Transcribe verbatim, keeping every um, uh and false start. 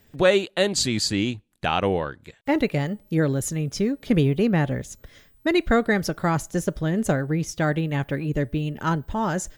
way N C C dot org. And again, you're listening to Community Matters. Many programs across disciplines are restarting after either being on pause